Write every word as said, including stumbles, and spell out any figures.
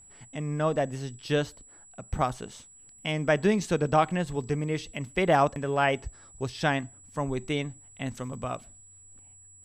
and know that this is just a process. And by doing so, the darkness will diminish and fade out, and the light will shine from within and from above.